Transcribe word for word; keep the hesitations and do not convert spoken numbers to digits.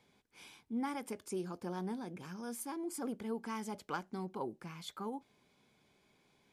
Na recepcii hotela Nelegal sa museli preukázať platnou poukážkou,